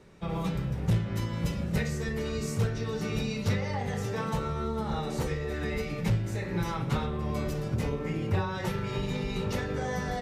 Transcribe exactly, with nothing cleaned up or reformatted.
Než jsem jí stačil říct, že je hezká, skvělej, se k nám nahod povídají.